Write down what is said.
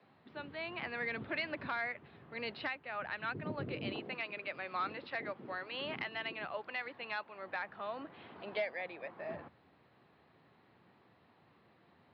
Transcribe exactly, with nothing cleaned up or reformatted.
something, and then we're gonna put it in the cart. We're gonna check out. I'm not gonna look at anything. I'm gonna get my mom to check out for me, and then I'm gonna open everything up when we're back home and get ready with it.